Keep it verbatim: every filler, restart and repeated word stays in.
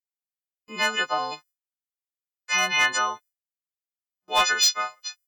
Notable. Panhandle. Waterspout.